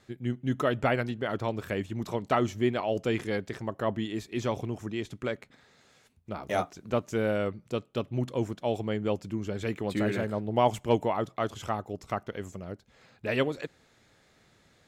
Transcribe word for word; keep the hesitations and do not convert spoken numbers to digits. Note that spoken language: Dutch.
Nu, nu kan je het bijna niet meer uit handen geven. Je moet gewoon thuis winnen al tegen, tegen Maccabi. Is, is al genoeg voor de eerste plek. Nou, ja. dat, dat, uh, dat, dat moet over het algemeen wel te doen zijn. Zeker, want Tuurlijk. zij zijn dan normaal gesproken al uit, uitgeschakeld. Ga ik er even vanuit. Nee, jongens...